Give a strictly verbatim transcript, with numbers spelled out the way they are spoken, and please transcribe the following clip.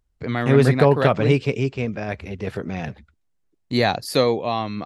Am I remembering It was a Gold Cup, but he came, he came back a different man. Yeah. So um,